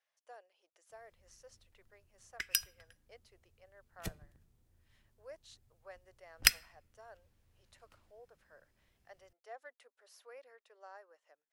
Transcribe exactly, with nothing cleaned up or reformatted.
Stunned, he desired his sister to bring his supper to him into the inner parlour, which, when the damsel had done, he took hold of her, and endeavoured to persuade her to lie with him,